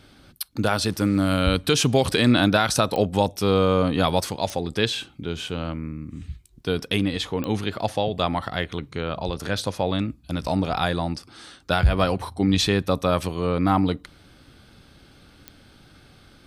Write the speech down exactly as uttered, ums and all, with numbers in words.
Daar zit een uh, tussenbord in en daar staat op wat, uh, ja, wat voor afval het is. Dus um, de, het ene is gewoon overig afval. Daar mag eigenlijk uh, al het restafval in. En het andere eiland, daar hebben wij op gecommuniceerd dat daar voor uh, namelijk...